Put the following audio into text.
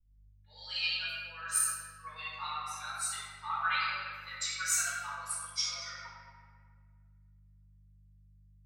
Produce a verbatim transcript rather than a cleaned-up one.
Bullying, of course, growing problems about student poverty, over fifty percent of public school children